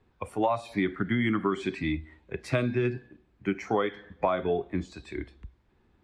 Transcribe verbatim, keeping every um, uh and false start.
of Philosophy at Purdue University attended Detroit Bible Institute.